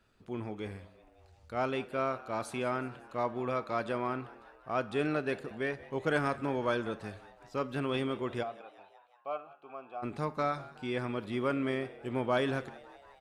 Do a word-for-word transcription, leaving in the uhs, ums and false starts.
पूर्ण हो गए हैं। का लइका, का सियान, का बूढ़ा, का जवान, आज जेल न देखबे ओकरे हाथ में मोबाइल रहते, सब जन वही में कोठियाल रहते। पर तुमन जानथो का कि ये हमार जीवन में ये मोबाइल हक